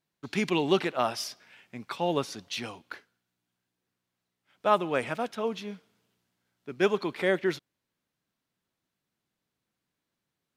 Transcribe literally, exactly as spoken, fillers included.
For people to look at us and call us a joke. By the way, have I told you the biblical characters